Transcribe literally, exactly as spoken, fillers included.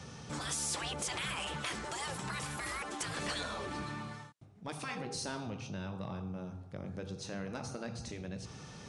Plus sweet today at live preferred dot com. My favourite sandwich now that I'm uh, going vegetarian, that's the next two minutes.